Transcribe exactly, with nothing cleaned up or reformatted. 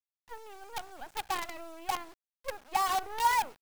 ทำไมมึงทำมาสตาร์นะรู้ยังหยุดยาวด้วย